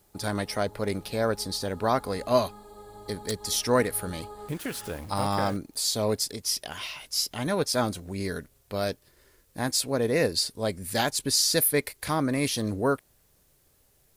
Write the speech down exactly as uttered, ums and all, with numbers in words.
One time I tried putting carrots instead of broccoli. Oh, it, it destroyed it for me. Interesting. Okay. Um, so it's, it's, uh, it's, I know it sounds weird, but that's what it is. Like, that specific combination worked